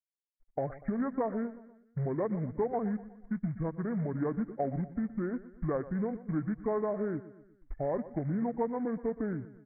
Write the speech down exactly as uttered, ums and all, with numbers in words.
आश्चर्यच आहे, मला नव्हतं माहीत की तुझ्याकडे मर्यादित आवृत्तीचे प्लॅटिनम क्रेडिट कार्ड आहे. फार कमी लोकांना मिळतं ते.